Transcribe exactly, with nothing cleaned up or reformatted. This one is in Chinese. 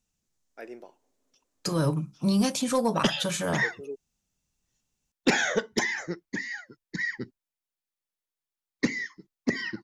爱丁堡。对，你应该听说过吧？就是，